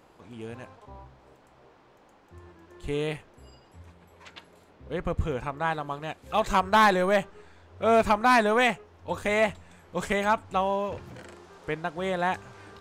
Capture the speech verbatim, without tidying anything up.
อีเยอะเนี่ยโอเคเฮ้ยเผลอๆทำได้แล้วมั้งเนี่ยเราทำได้เลยเว้ยเออทำได้เลยเว้ยโอเคโอเคครับเราเป็นนักเวทแล้ว